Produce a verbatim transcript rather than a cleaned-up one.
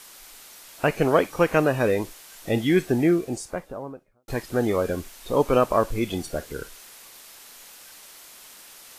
I can right-click on the heading and use the new Inspect Element context menu item to open up our Page Inspector.